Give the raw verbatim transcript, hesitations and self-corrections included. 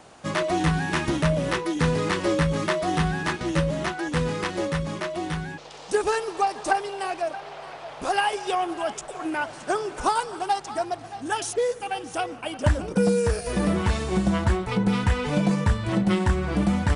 ድፍን ጎጃም ይናገር በላይ የወንዶች ቁና እንኳን ለነጭ ገመድ ለሺ ጠመንጃም አይደለም